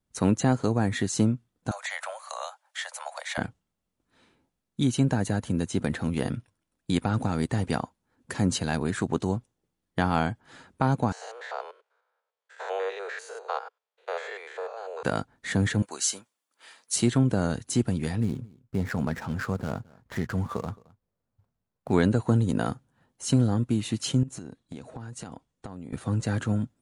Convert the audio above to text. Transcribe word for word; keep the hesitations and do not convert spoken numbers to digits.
从家和万事兴到至中和是怎么回事？易经大家庭的基本成员以八卦为代表，看起来为数不多。然而八卦三长，分为六十四卦，是宇宙万物的生生不息，其中的基本原理便是我们常说的至中和。古人的婚礼呢，新郎必须亲自以花轿到女方家中